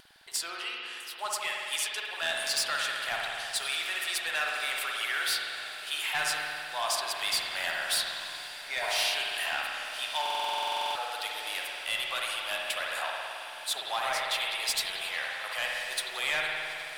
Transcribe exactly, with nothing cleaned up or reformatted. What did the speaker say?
Soji, once again, he's a diplomat, he's a starship captain, so even if he's been out of the game for years, he hasn't lost his basic manners. Yeah. Or shouldn't have. He always held the dignity of anybody he met and tried to help. So why right. is he changing his tune here? Okay? It's way out of...